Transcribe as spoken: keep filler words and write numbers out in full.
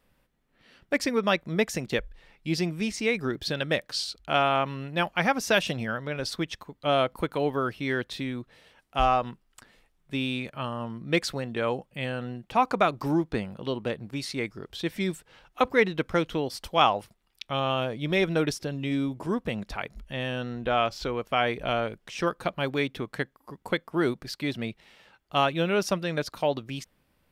Mixing with my mixing tip, using V C A groups in a mix. Um, now, I have a session here. I'm going to switch uh, quick over here to um, the um, mix window and talk about grouping a little bit in V C A groups. If you've upgraded to Pro Tools twelve, uh, you may have noticed a new grouping type. And uh, so if I uh, shortcut my way to a quick, quick group, excuse me, uh, you'll notice something that's called a V C A.